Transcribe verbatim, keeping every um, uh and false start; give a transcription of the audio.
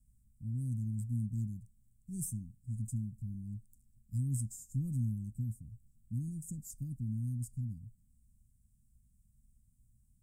aware that he was being baited. "Listen," he continued calmly, "I was extraordinarily careful. No one except Scarpy knew I was coming.